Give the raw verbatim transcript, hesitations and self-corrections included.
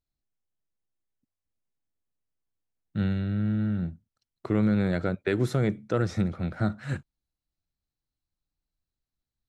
음, 그러면은 약간 내구성이 떨어지는 건가?